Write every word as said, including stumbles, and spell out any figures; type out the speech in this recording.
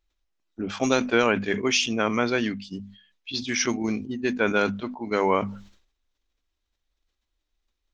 Le fondateur était Hoshina Masayuki, fils du shogun Hidetada Tokugawa.